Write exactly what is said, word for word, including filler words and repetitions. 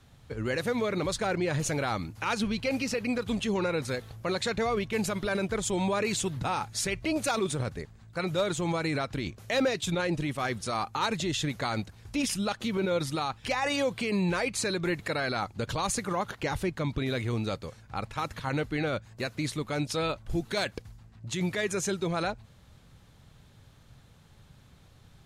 Red F M वर नमस्कार, मी आहे संग्राम. आज वीकेंड की सेटिंग तर तुमची होणारच आहे, पण लक्षात ठेवा वीकेंड संपल्यानंतर सोमवारी सुद्धा सेटिंग चालूच राहते, कारण दर सोमवारी रात्री M H nine three five चा आर जे श्रीकांत तीस लकी विनर्सला कॅरिओके नाईट सेलिब्रेट करायला द क्लासिक रॉक कॅफे कंपनीला घेऊन जातो. अर्थात खाणं पिणं या तीस लोकांचं फुकट. जिंकायचं असेल तुम्हाला